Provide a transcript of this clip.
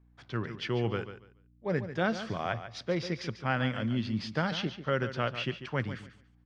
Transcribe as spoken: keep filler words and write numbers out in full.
to reach orbit. When it does fly, SpaceX are planning on using Starship prototype ship twenty